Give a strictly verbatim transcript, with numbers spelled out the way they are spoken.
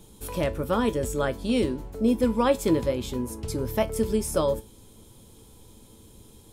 Healthcare providers like you need the right innovations to effectively solve